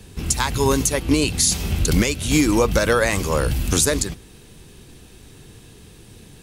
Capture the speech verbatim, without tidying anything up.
tackle and techniques to make you a better angler. Presented